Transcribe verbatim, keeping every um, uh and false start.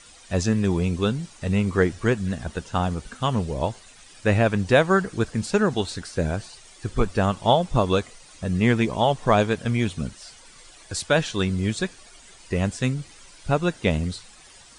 as in New England and in Great Britain at the time of the Commonwealth, they have endeavored with considerable success to put down all public and nearly all private amusements, especially music, dancing, public games,